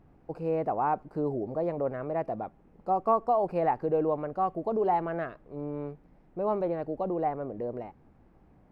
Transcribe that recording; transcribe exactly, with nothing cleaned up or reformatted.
โอเคแต่ว่าคือหูมันก็ยังโดนน้ำไม่ได้แต่แบบก็ก็ก็โอเคแหละคือโดยรวมมันก็กูก็ดูแลมันอ่ะอืมไม่ว่ามันเป็นยังไงกูก็ดูแลมันเหมือนเดิมแหละ